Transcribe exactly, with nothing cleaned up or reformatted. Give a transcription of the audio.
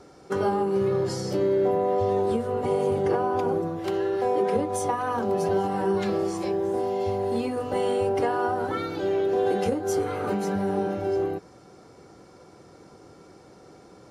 Last, you make up the good times last. You make up the good times last.